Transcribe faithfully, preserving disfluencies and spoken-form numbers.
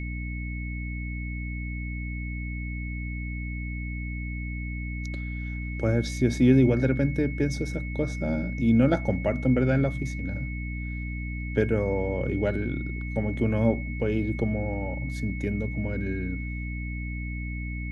Puede haber sido así. Yo igual de repente pienso esas cosas y no las comparto en verdad en la oficina. Pero igual como que uno puede ir como sintiendo como el,